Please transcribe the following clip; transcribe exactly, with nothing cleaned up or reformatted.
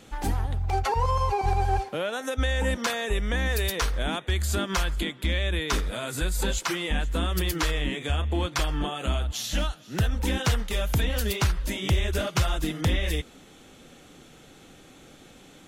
Rada Mary, Mary, Mary, a pixa mais que queri. Às vezes se shpijeta mi me ga po t'bam marat. Shë, nem ke, nem ke filmi, ti je da bladi Mary.